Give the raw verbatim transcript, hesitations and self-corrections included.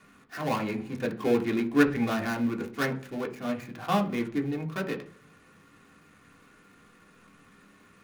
"How are you?" he said cordially, gripping my hand with a strength for which I should hardly have given him credit.